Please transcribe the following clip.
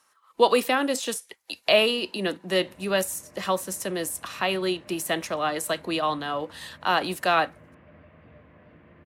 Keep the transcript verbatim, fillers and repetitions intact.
What we found is just, A, you know, the U S health system is highly decentralized, like we all know. Uh, you've got